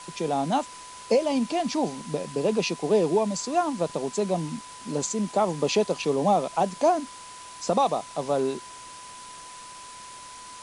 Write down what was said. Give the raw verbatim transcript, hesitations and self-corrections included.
של הענף, אלא אם כן, שוב, ברגע שקורה אירוע מסוים, ואתה רוצה גם לשים קו בשטח של לומר, עד כאן, סבבה, אבל